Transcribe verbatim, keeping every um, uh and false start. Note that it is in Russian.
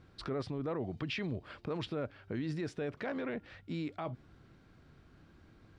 скоростную дорогу. Почему? Потому что везде стоят камеры, и об